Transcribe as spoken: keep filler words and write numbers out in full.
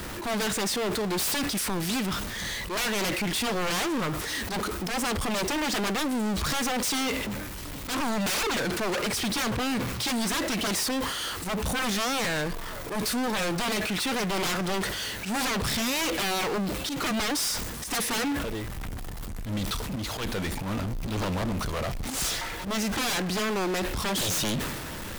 conversation autour de ceux qui font vivre l'art et la culture au Havre. Donc, dans un premier temps, moi, j'aimerais bien que vous vous présentiez par vous-même pour expliquer un peu qui vous êtes et quels sont vos projets euh, autour de la culture et de l'art. Donc, je vous en prie, euh, qui commence? Stéphane? Allez, le micro, le micro est avec moi, là, devant moi, donc voilà. N'hésitez pas à bien le mettre proche. Ici.